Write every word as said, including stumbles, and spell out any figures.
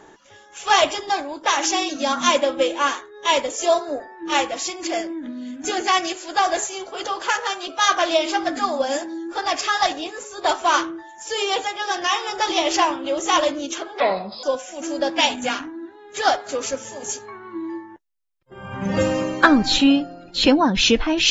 父爱真的如大山一样，爱的伟岸，爱的消暮，爱的深沉。静下你浮躁的心，回头看看你爸爸脸上的皱纹和那插了银丝的发，岁月在这个男人的脸上留下了你成长所付出的代价，这就是父亲。奥区全网实拍